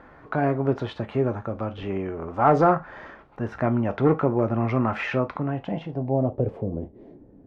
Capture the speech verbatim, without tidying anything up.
jakby coś takiego, taka bardziej waza. To jest taka miniaturka, była drążona w środku, najczęściej to było na perfumy.